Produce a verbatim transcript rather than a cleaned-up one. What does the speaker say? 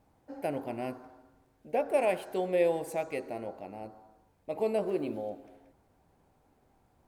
ったのかな、だから人目を避けたのかな、まあ、こんなふうにも